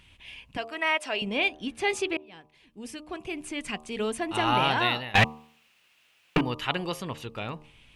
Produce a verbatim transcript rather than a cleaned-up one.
더구나 저희는 이천십일 년 우수 콘텐츠 잡지로 선정되어 아, 뭐 다른 것은 없을까요?